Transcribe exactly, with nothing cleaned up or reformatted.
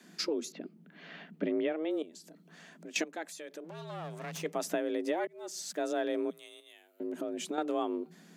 Шустин, премьер-министр. Причем как все это было? Врачи поставили диагноз, сказали ему: не-не-не, Михаил Ильич, надо вам